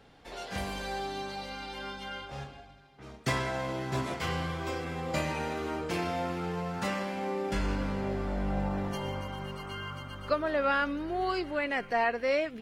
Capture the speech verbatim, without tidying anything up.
¿Cómo le va? Muy buena tarde.